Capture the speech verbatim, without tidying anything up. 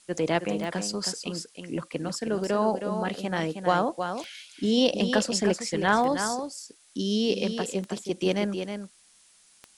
terapia en casos en los que no se logró un margen adecuado y en casos seleccionados y en pacientes que tienen